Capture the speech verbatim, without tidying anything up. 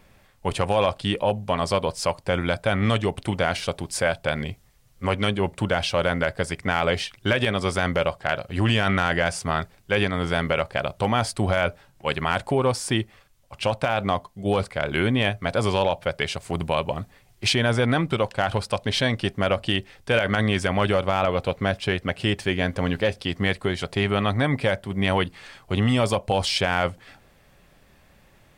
hogyha valaki abban az adott szakterületen nagyobb tudásra tud szert tenni, vagy nagyobb tudással rendelkezik nála, és legyen az az ember akár a Julian Nagelsmann, legyen az az ember akár a Thomas Tuchel, vagy Marco Rossi, a csatárnak gólt kell lőnie, mert ez az alapvetés a futballban. És én ezért nem tudok kárhoztatni senkit, mert aki tényleg megnézi a magyar válogatott meccseit, meg hétvégente mondjuk egy-két mérkőzés a tévén, annak nem kell tudnia, hogy, hogy mi az a passáv,